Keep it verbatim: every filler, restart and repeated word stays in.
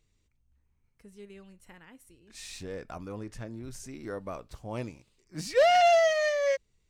Because you're the only ten I see. Shit, I'm the only ten you see. You're about twenty. Shit!